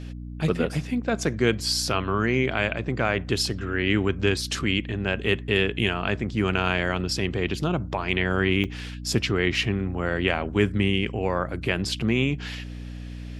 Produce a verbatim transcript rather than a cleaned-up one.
I, th- I think that's a good summary. I, I think I disagree with this tweet in that it, it, you know, I think you and I are on the same page. It's not a binary situation where, yeah, with me or against me.